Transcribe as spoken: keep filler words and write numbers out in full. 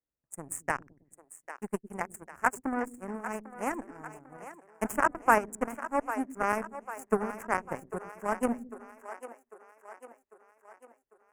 Since that, you can connect with customers in-line and online. And Shopify is going to help you drive store traffic with plugins